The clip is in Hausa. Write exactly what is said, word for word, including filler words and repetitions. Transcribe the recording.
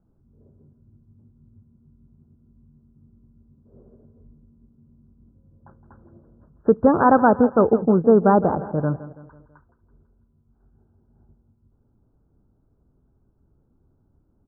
Sittin a raba ta sau uku zai ba da ashirin.